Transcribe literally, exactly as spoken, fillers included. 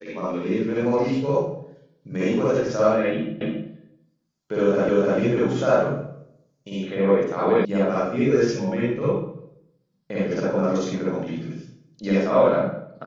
Y cuando leí el primer mordisco, me di cuenta que estaban ahí, pero, pero también me gustaron. Y creo que está bueno. Y a partir de ese momento, empecé a contarlos siempre con Beatles. Y hasta ahora.